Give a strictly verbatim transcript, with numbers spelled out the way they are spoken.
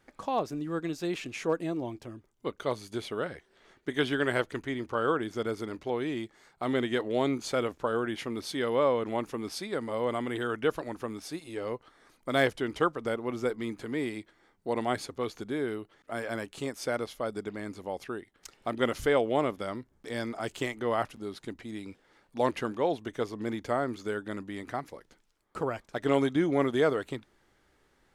cause in the organization, short and long term? Well, it causes disarray. Because you're going to have competing priorities that as an employee, I'm going to get one set of priorities from the C O O and one from the C M O, and I'm going to hear a different one from the C E O, and I have to interpret that. What does that mean to me? What am I supposed to do? I, and I can't satisfy the demands of all three. I'm going to fail one of them, and I can't go after those competing long-term goals because many times they're going to be in conflict. Correct. I can only do one or the other. I can't